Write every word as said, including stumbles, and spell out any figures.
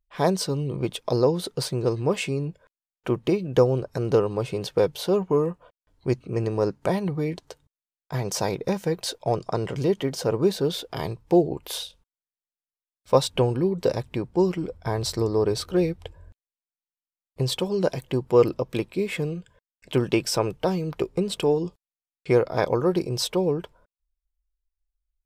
Hanson, which allows a single machine to take down another machine's web server with minimal bandwidth and side effects on unrelated services and ports. First, download the ActivePerl and Slowlore script. Install the ActivePerl application. It will take some time to install. Here I already installed.